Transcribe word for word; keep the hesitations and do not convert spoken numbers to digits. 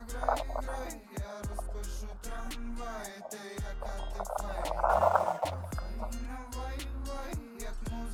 Я розпишу трамвай, ти яка ти файна.